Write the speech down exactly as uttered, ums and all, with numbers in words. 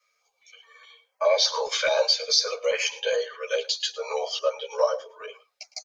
Arsenal fans have a celebration day related to the North London rivalry.